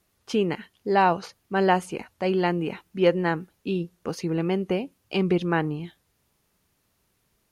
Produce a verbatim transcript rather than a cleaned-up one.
China, Laos, Malasia, Tailandia, Vietnam y, posiblemente, en Birmania.